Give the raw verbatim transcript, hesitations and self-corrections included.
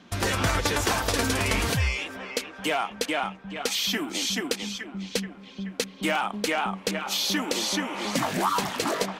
Yeah, yeah, yeah, shooting, shooting, shooting, yeah, yeah, yeah, shooting, shooting.